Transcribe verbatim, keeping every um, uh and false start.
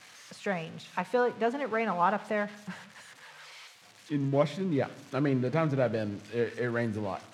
strange. I feel like, doesn't it rain a lot up there? In Washington, yeah. I mean, the times that I've been, it, it rains a lot.